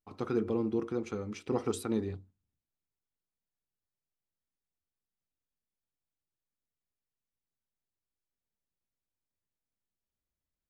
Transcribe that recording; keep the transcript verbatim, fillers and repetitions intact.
اعتقد البالون دور كده مش مش هتروح له السنه دي يعني.